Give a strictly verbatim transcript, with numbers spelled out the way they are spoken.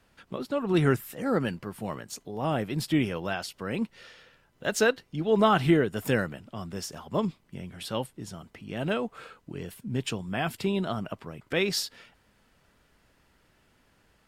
most notably her theremin performance live in studio last spring. That said, you will not hear the theremin on this album. Yang herself is on piano, with Mitchell Mafteen on upright bass,